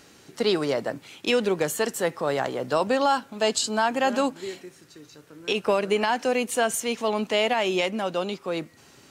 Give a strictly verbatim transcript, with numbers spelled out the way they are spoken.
tri u jedan. I Udruga Srce koja je dobila već nagradu i koordinatorica svih volontera i jedna od onih koji